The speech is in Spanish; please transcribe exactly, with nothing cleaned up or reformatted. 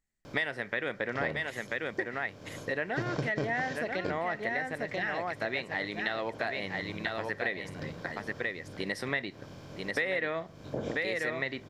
Menos en Perú, en Perú no hay, menos en Perú, en Perú no hay. Pero no, que Alianza, no, que no, que Alianza, no, que no, que está bien, ha eliminado Boca, en, ha eliminado fase previas, las fases previas, tiene su mérito, tiene su pero, mérito, pero, ese mérito